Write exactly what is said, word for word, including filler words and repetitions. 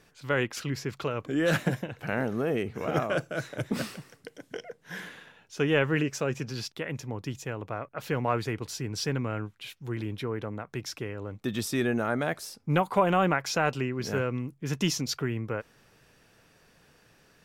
It's a very exclusive club. Yeah, apparently. Wow. So yeah, really excited to just get into more detail about a film I was able to see in the cinema and just really enjoyed on that big scale. And did you see it in IMAX? Not quite in IMAX, sadly. It was yeah. um, it was a decent screen, but